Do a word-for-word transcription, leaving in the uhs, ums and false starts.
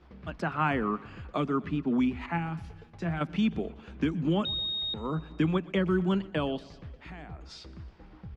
want to hire other people. We have to have people that want more than what everyone else has.